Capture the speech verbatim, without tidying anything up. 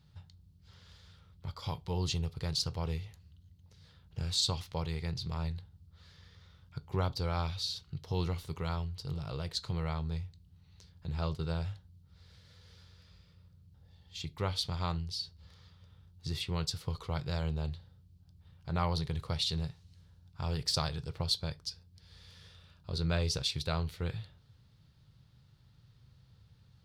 my cock bulging up against her body, and her soft body against mine. I grabbed her ass and pulled her off the ground and let her legs come around me and held her there. She grasped my hands as if she wanted to fuck right there and then, and I wasn't going to question it. I was excited at the prospect. I was amazed that she was down for it.